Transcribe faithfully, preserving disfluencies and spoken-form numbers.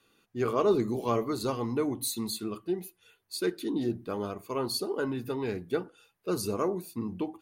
Yeɣra deg uɣerbaz aɣelnaw n tsenselkimt, sakin yedda ar Fransa anida ihegga tazrawt n Duktur